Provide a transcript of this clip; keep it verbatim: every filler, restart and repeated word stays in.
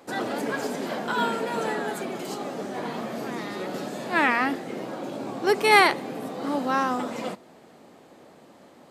Look at, oh wow.